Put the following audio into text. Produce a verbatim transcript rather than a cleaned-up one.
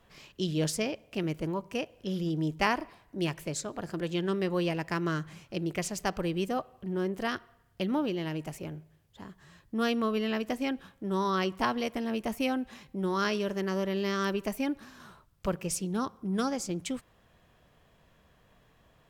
Y yo sé que me tengo que limitar mi acceso. Por ejemplo, yo no me voy a la cama, en mi casa está prohibido, no entra el móvil en la habitación. O sea, no hay móvil en la habitación, no hay tablet en la habitación, no hay ordenador en la habitación, porque si no, no desenchufo.